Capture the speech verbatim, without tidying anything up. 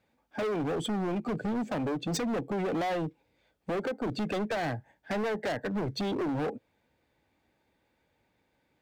Hãy ủng hộ xu hướng cực hữu phản đối chính sách nhập cư hiện nay. Với các cử tri cánh tả hay ngay cả các cử tri ủng hộ